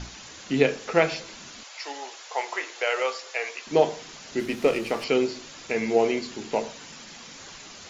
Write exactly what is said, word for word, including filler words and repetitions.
He had crashed through concrete barriers and ignored repeated instructions and warnings to stop.